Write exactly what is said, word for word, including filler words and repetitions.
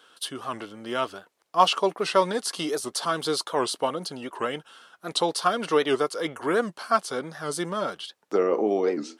two hundred in the other. Ashkol Krushelnitsky is the Times' correspondent in Ukraine and told Times Radio that a grim pattern has emerged. There are always